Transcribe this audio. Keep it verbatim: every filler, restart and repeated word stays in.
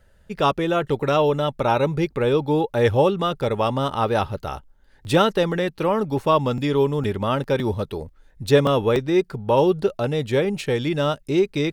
કાપેલા ટુકડાઓના પ્રારંભિક પ્રયોગો ઐહોલમાં કરવામાં આવ્યા હતા, જ્યાં તેમણે ત્રણ ગુફા મંદિરોનું નિર્માણ કર્યું હતું, જેમાં વૈદિક, બૌદ્ધ અને જૈન શૈલીના એક એક